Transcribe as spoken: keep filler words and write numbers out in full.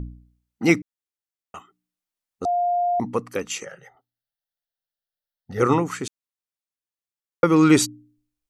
Ни подкачали. Вернувшись, Павел лист